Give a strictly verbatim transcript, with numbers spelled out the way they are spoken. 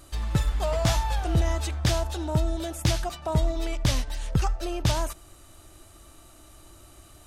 Oh, the magic of the moment snuck up on me and caught me by